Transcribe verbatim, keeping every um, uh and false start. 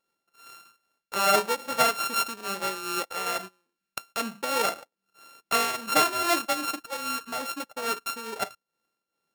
uh, with regards to Steven Avery um, and Bella. And Jamie was basically Mark McCoy to a